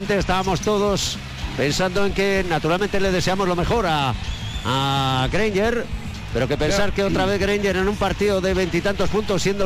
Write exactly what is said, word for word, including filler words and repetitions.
Estábamos todos pensando en que naturalmente le deseamos lo mejor a, a Granger, pero que pensar que otra vez Granger en un partido de veintitantos puntos siendo